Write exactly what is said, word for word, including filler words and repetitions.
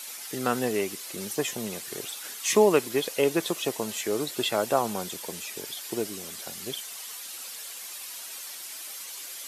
bilmem nereye gittiğimizde şunu yapıyoruz. Şu olabilir, evde Türkçe konuşuyoruz, dışarıda Almanca konuşuyoruz. Bu da bir yöntemdir.